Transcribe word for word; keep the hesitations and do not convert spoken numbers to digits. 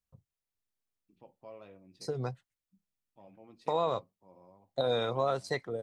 เพราะเพราะอะไรมันเช็คใช่ไหมอ๋อเพราะมันเช็คเลยเหรอเพราะว่าแบบอ๋อเออเพราะว่าเช็คเลย